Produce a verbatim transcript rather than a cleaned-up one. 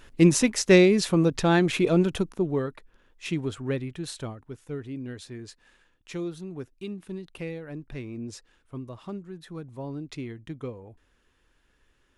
In six days from the time she undertook the work, she was ready to start with thirty nurses, chosen with infinite care and pains from the hundreds who had volunteered to go.